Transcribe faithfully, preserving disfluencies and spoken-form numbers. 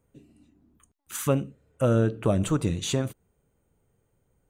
分呃短触点先